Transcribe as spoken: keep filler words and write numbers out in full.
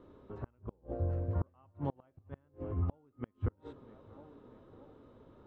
Optimal lifespan, always make sure to